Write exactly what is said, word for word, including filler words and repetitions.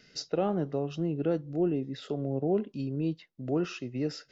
Страны должны играть более весомую роль и иметь больший вес